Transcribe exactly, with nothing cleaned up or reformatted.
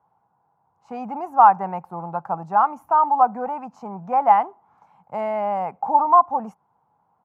şehidimiz var demek zorunda kalacağım. İstanbul'a görev için gelen e, koruma polisi